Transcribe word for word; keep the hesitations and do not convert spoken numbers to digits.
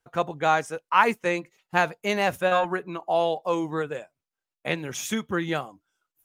a couple guys that I think have N F L written all over them, and they're super young.